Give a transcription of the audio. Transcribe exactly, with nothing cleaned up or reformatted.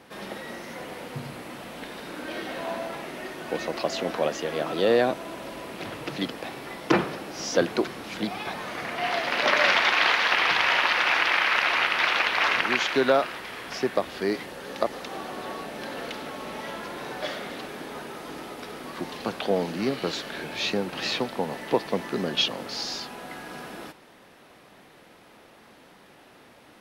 Concentration pour la série arrière. Flip. Salto. Flip. Jusque-là, c'est parfait. Hop. Faut pas trop en dire parce que j'ai l'impression qu'on leur porte un peu malchance.